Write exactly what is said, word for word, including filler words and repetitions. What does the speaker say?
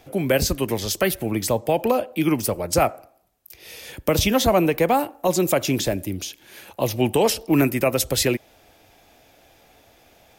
conversa a tots els espais públics del poble i grups de WhatsApp. Per si no saben de què va, els en faig cinc cèntims. Els Voltors, una entitat especialitzada